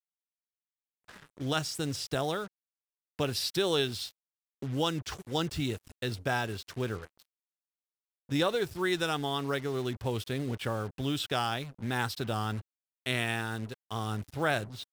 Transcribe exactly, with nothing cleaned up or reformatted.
less than stellar, but it still is one twentieth as bad as Twitter is. The other three that I'm on regularly posting, which are Blue Sky, Mastodon, and on Threads,